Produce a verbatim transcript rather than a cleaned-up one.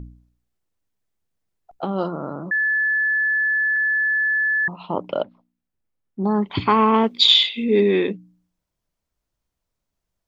呃，好的，那他去